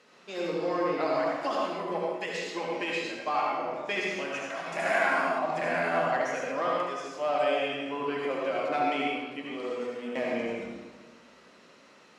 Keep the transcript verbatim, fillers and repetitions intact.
In the morning, I'm like, fuck, we're going fish, we're going fishing at five, we're going fishing. Like, I'm down, I'm down. Like I said, drunk as fuck, a little bit coked out. Not me, people that are me and me.